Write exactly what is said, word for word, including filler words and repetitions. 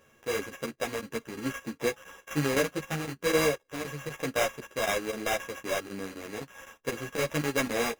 pues, estrictamente turístico, sino ver justamente todos esos contrastes que hay en la sociedad limeña, ¿no? Por eso creo que me llamó